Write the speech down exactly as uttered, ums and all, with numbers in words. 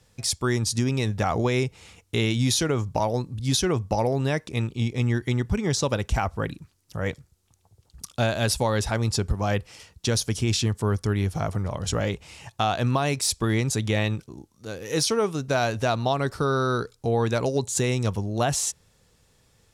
experience doing it that way, uh, you sort of bottle, you sort of bottleneck, and and you're and you're putting yourself at a cap ready, right? Uh, as far as having to provide justification for three thousand five hundred dollars, right? Uh, in my experience, again, it's sort of that that moniker or that old saying of less